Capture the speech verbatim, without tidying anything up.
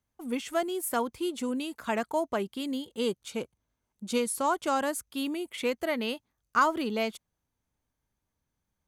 વિશ્વની સૌથી જૂની ખડકો પૈકીની એક છે, જે સો ચોરસ કિમી ક્ષેત્રને આવરી લે છે.